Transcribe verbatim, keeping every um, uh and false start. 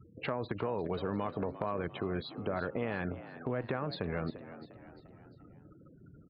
Charles de Gaulle was a remarkable father to his daughter Anne, who had Down syndrome.